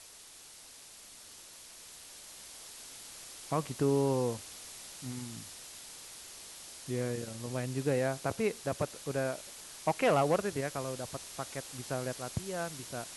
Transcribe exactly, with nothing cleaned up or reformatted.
Oh gitu. Hmm. Iya ya, lumayan juga ya. Tapi dapat udah oke lah, worth it ya kalau dapat paket bisa lihat latihan, bisa